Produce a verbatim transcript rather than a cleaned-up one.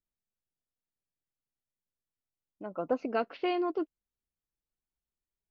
なんか私学生の時